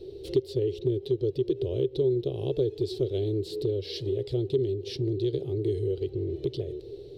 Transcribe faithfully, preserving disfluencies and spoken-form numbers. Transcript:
gezeichnet über die Bedeutung der Arbeit des Vereins, der schwerkranke Menschen und ihre Angehörigen begleitet.